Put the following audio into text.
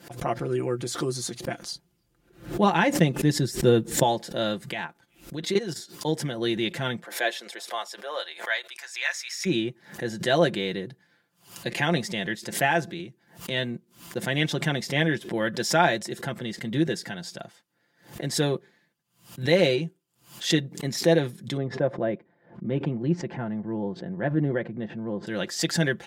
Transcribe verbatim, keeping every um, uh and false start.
properly or disclose this expense? Well, I think this is the fault of GAAP, which is ultimately the accounting profession's responsibility, right? Because the S E C has delegated accounting standards to F A S B, and the Financial Accounting Standards Board decides if companies can do this kind of stuff. And so they should, instead of doing stuff like making lease accounting rules and revenue recognition rules, they're like six hundred